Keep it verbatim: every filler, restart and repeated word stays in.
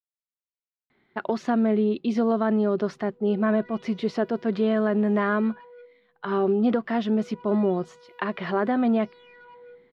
Osamelí, izolovaní od ostatných, máme pocit, že sa toto deje len nám. Um, nedokážeme si pomôcť. Ak hľadáme nejak